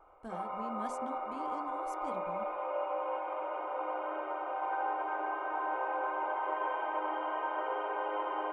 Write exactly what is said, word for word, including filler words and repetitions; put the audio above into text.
but we must not be inhospitable.